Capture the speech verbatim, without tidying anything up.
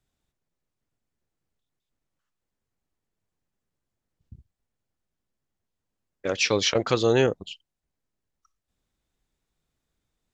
Ya çalışan kazanıyor.